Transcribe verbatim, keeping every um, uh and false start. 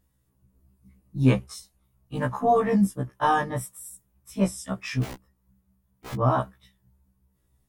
Yet, in accordance with Ernest's test of truth, it worked.